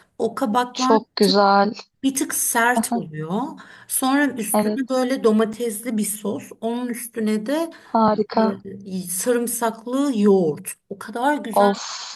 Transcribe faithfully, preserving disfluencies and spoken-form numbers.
O kabaklar Çok güzel. bir tık sert Aha, oluyor. Sonra evet, üstüne böyle domatesli bir sos. Onun üstüne de harika. e, sarımsaklı yoğurt. O kadar güzel Of.